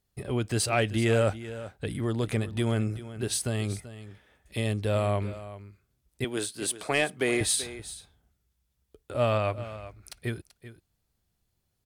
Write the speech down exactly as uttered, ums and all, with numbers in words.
with this idea that you were looking at doing this thing, and um, it was this plant-based. Uh, it, it